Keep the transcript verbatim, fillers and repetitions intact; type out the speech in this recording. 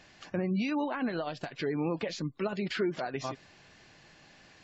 And then you will analyse that dream and we'll get some bloody truth out of this. I